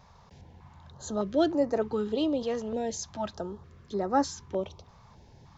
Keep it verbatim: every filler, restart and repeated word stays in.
В свободное дорогое время я занимаюсь спортом. Для вас спорт.